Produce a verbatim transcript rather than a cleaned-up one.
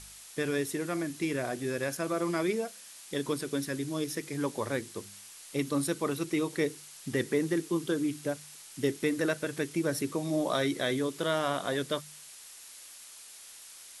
pero decir una mentira ayudaría a salvar una vida, el consecuencialismo dice que es lo correcto. Entonces, por eso te digo que depende del punto de vista, depende de la perspectiva, así como hay, hay otra, hay otra